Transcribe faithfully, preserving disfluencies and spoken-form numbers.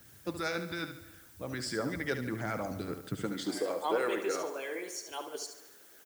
And did, let me see, I'm going to get a new hat on to, to finish this off. I'll there make we this go. hilarious, and I'll just